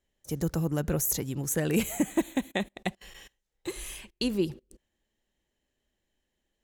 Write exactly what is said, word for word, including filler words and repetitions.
Jste do tohohle prostředí museli. I vy.